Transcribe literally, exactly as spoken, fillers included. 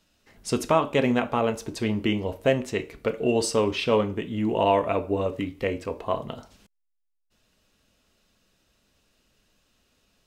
So it's about getting that balance between being authentic, but also showing that you are a worthy date or partner.